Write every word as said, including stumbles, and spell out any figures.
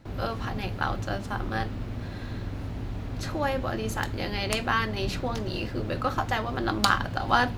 เออแผนกเราจะสามารถช่วยบริษัทยังไงได้บ้างในช่วงนี้คือเบลก็เข้าใจว่ามันลำบากแต่ว่า